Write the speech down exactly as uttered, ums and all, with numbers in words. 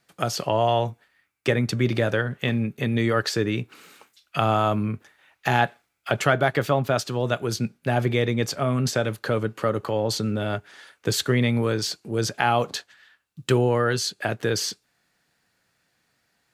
us all getting to be together in, in New York City um, at a Tribeca Film Festival that was navigating its own set of COVID protocols. And the the screening was was outdoors at this